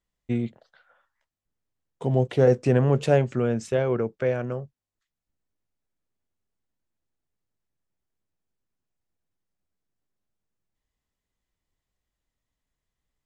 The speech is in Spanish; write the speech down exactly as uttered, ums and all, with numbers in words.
y como que tiene mucha influencia europea, ¿no?